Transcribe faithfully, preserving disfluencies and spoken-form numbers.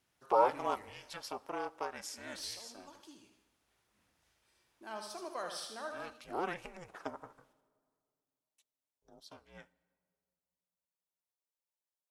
paga uma mídia só pra aparecer. So lucky. Now, some of our snarky... É pior ainda. Não sabia.